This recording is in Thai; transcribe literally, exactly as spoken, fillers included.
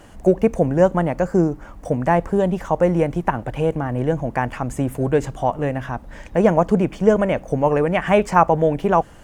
กุ๊กที่ผมเลือกมาเนี่ยก็คือผมได้เพื่อนที่เขาไปเรียนที่ต่างประเทศมาในเรื่องของการทำซีฟู้ดโดยเฉพาะเลยนะครับแล้วอย่างวัตถุดิบที่เลือกมาเนี่ยผมบอกเลยว่าเนี่ยให้ชาวประมงที่เรา